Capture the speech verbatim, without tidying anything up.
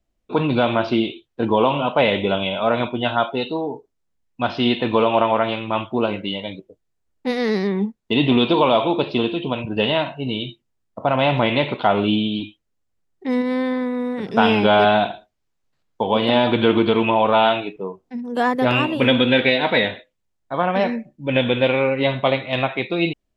pun juga masih tergolong apa ya bilangnya orang yang punya H P itu masih tergolong orang-orang yang mampu lah intinya kan gitu. Mm-mm. Jadi dulu tuh kalau aku kecil itu cuman kerjanya ini apa namanya mainnya ke kali, ke Hmm, iya, tetangga, iya. pokoknya gedor-gedor rumah orang gitu. Nggak ada Yang kali. bener-bener kayak apa ya? Apa namanya? Mm-mm. Bener-bener yang paling enak itu ini.